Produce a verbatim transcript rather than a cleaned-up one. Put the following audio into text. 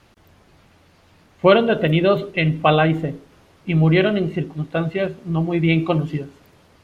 Fueron detenidos en Falaise y murieron en circunstancias no muy bien conocidas.